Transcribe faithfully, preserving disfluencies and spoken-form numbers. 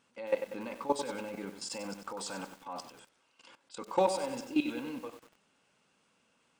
uh, the cosine of a negative is the same as the cosine of a positive. So cosine is even, but